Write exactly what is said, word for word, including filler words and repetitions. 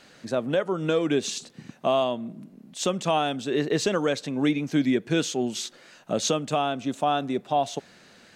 I've never noticed, um, sometimes it's interesting reading through the epistles, uh, sometimes you find the apostle